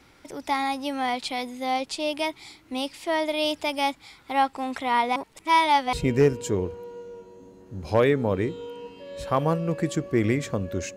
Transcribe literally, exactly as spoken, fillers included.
Utána gyümölcsöt, zöldséget, még földréteget rakunk rá lelevet। খিদের চোর ভয়ে মরে, সামান্য কিছু পেলেই সন্তুষ্ট।